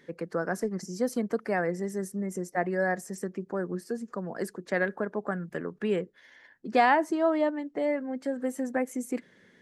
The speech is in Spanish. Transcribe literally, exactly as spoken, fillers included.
de que tú hagas ejercicio, siento que a veces es necesario darse este tipo de gustos y como escuchar al cuerpo cuando te lo pide. Ya sí, obviamente muchas veces va a existir